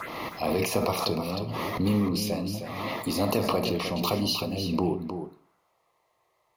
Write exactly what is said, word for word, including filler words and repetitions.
Avec sa partenaire, Mimi Hussein, ils interprètent le chant traditionnel Baul.